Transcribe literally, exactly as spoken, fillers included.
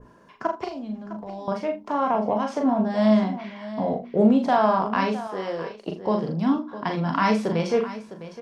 카페인 있는 거 싫다라고 하시면은 어 오미자 아이스 있거든요. 아니면 아이스 매실